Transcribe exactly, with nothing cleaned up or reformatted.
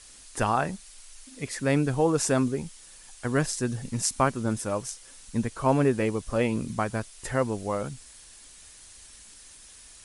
"Die?" exclaimed the whole assembly, arrested in spite of themselves in the comedy they were playing by that terrible word.